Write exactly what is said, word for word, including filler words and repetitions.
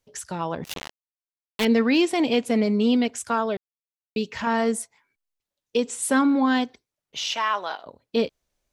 scholarship. And the reason it's an anemic scholarship because it's somewhat shallow. It